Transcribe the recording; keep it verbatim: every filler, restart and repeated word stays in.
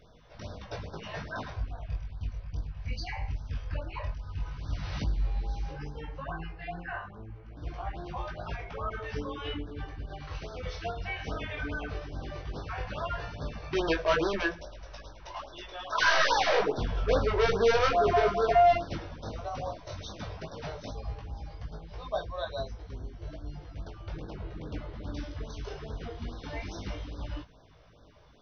Vijay, come here. What's that boy with Becca? I thought I got this one. Which looks is whatever. I thought. Being a parliament. What's the good deal? What's the good deal? My brother.